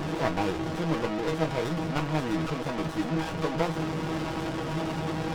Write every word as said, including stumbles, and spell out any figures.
Những khoản này thêm một lần nữa cho thấy năm hai nghìn không trăm mười chín công tác